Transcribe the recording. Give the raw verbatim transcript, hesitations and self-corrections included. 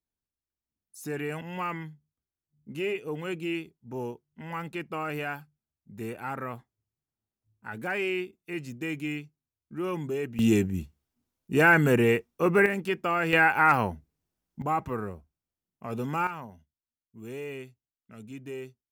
sịrị nwa m, gị onwe gị bụ nwa nkịta ọhịa dị arọ. Agaghị ejide gị ruo mgbe ebighị ebi. Ya mere, obere nkịta ọhịa ahụ gbapụrụ, ọdụm ahụ wee nọgide